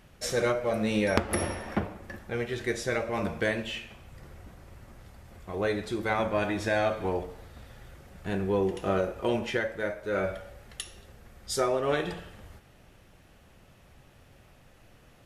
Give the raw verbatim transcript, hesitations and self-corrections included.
Set up on the, uh, let me just get set up on the bench. I'll lay the two valve bodies out, we'll, and we'll uh, ohm check that uh, solenoid.